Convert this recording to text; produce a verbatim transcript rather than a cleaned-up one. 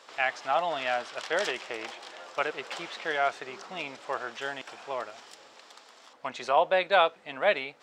acts not only as a Faraday cage, but it, it keeps Curiosity clean for her journey to Florida. When she's all bagged up and ready,